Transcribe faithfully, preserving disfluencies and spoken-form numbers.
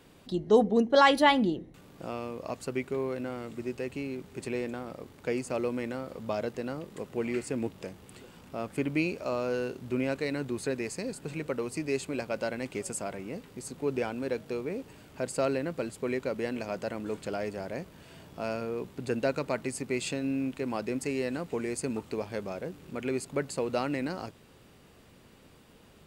कि दो बूंद पिलाई जाएंगी। आप सभी को है ना विदित है कि पिछले ना कई सालों में ना भारत है ना पोलियो से मुक्त है। फिर भी दुनिया के ना दूसरे देश हैं, स्पेशली पड़ोसी देश में लगातार है ना केसेस आ रही है। इसको ध्यान में रखते हुए हर साल है ना पल्स पोलियो का अभियान लगातार हम लोग चलाए जा रहे हैं। जनता का पार्टिसिपेशन के माध्यम से ये है ना पोलियो से मुक्त हुआ है भारत, मतलब इस बट सावधान है ना।